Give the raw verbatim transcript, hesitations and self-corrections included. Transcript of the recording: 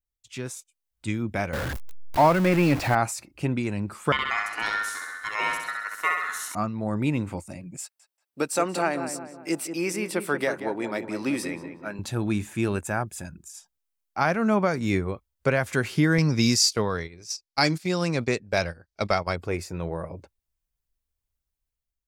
just do better. Automating a task can be an incredible on more meaningful things. But sometimes, but sometimes it's, it's easy to forget, forget what we might be losing until we feel its absence. I don't know about you, but after hearing these stories, I'm feeling a bit better about my place in the world.